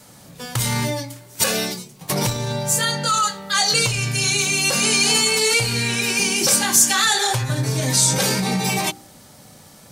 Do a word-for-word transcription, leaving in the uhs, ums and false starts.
Σαν τον αλήτη στα σκάλα μάτια σου